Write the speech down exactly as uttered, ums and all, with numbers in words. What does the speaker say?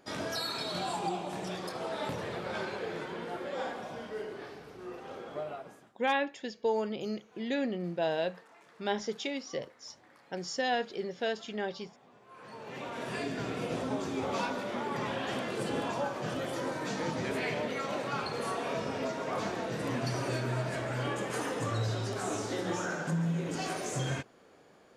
Grout was born in Lunenburg, Massachusetts, and served in the first United States.